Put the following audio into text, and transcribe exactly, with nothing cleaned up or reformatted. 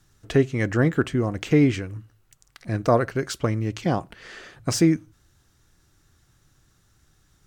taking a drink or two on occasion, and thought it could explain the account. Now see,